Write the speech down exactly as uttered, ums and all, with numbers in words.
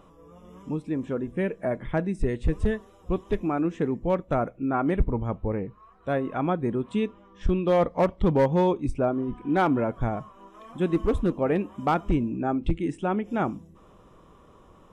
মুসলিম শরীফের এক হাদিসে এসেছে, প্রত্যেক মানুষের উপর তার নামের প্রভাব পড়ে, তাই আমাদের উচিত সুন্দর অর্থবহ ইসলামিক নাম রাখা। যদি প্রশ্ন করেন বাতিন নামটি কি ইসলামিক নাম?